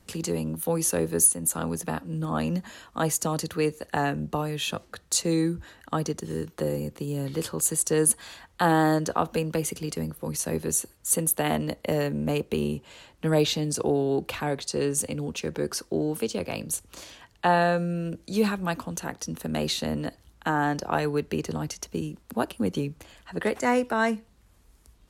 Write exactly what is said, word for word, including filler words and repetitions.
doing voiceovers since I was about nine. I started with um, Bioshock two. I did the the, the uh, Little Sisters, and I've been basically doing voiceovers since then, uh, maybe narrations or characters in audiobooks or video games. Um, you have my contact information, and I would be delighted to be working with you. Have a great day. Bye.